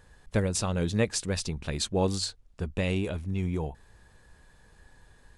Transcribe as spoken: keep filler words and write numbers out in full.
Verrazzano's next resting place was the Bay of New York.